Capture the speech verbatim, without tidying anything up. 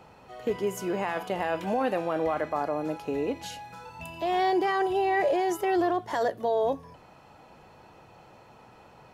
Piggies, you have to have more than one water bottle in the cage. And down here is their little pellet bowl.